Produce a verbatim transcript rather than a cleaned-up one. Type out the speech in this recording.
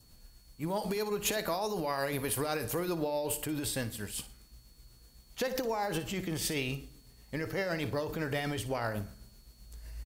You won't be able to check all the wiring if it's routed through the walls to the sensors. Check the wires that you can see and repair any broken or damaged wiring.